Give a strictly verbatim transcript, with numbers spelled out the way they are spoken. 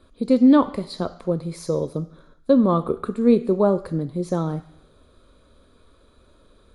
He did not get up when he saw them, though Margaret could read the welcome in his eye.